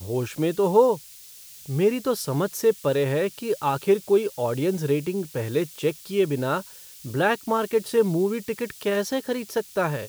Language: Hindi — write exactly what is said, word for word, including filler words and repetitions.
होश में तो हो! मेरी तो समझ से परे है कि आखिर कोई ऑडियंस रेटिंग पहले चेक किए बिना ब्लैक मार्केट से मूवी टिकट कैसे खरीद सकता है।